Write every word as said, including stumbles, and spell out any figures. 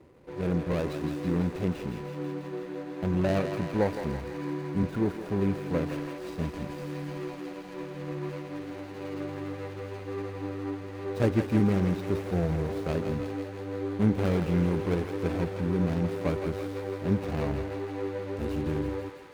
that embraces your intention and allow it to blossom into a fully fleshed sentence. Take a few moments to form your statement, encouraging your breath to help you remain focused and calm as you do.